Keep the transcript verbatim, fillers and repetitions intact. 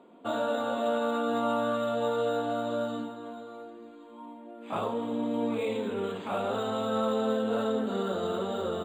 حول حالنا